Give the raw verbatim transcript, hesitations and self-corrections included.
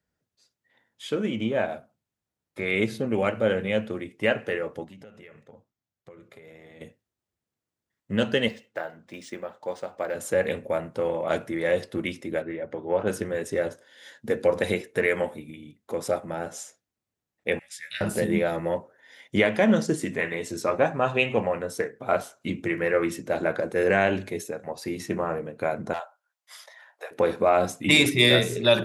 Yo diría que es un lugar para venir a turistear, pero poquito tiempo, porque no tenés tantísimas cosas para hacer en cuanto a actividades turísticas, diría, porque vos recién me decías deportes extremos y cosas más emocionantes, Sí. digamos. Y acá no sé si tenés eso, acá es más bien como, no sé, vas y primero visitas la catedral, que es hermosísima, a mí me encanta. Después vas y Sí, sí, eh, visitas. la